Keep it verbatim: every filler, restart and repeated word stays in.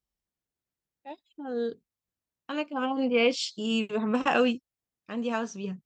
عارفة ال- انا كمان دي عشقي، بحبها قوي، عندي هوس بيها.